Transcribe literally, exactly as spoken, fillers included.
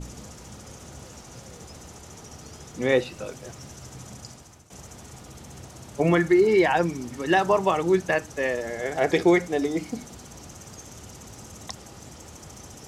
ماشي طيب يعني. امال بايه يا عم؟ لا باربع رجول هت هتخوتنا ليه؟